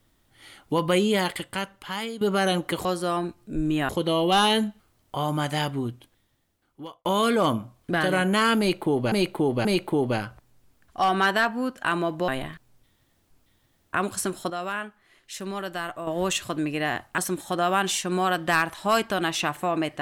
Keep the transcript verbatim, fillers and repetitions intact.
و به این حقیقت پی ببرن که خدا میاد خداوند آمده بود و عالم ترا نمیکوبه میکوبه میکوبه آمده بود اما باید اما قسم خداوند شما را در آغوش خود میگیره. اصلا خداوند شما را دردهایتان شفا میده.